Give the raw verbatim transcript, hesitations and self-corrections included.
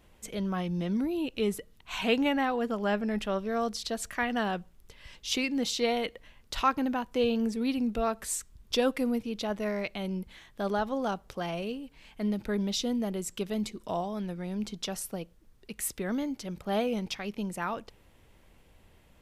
in my memory is hanging out with eleven or twelve year olds, just kind of shooting the shit, talking about things, reading books, joking with each other, and the level of play and the permission that is given to all in the room to just like experiment and play and try things out.